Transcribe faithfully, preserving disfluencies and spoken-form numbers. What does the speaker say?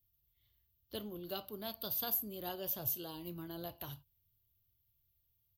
तर मुलगा पुन्हा तसाच निरागस हसला आणि म्हणाला, का